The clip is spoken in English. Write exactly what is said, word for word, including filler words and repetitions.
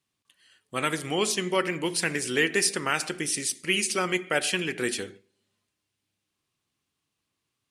One of his most important books and his latest masterpiece is Pre-Islamic Persian Literature.